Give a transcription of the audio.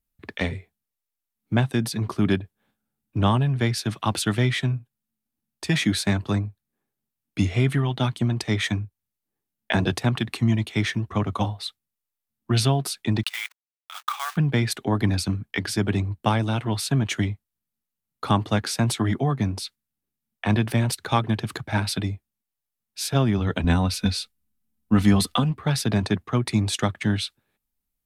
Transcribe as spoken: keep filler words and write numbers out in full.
A. Methods included non-invasive observation, tissue sampling, behavioral documentation, and attempted communication protocols. Results indicate a carbon-based organism exhibiting bilateral symmetry, complex sensory organs, and advanced cognitive capacity. Cellular analysis reveals unprecedented protein structures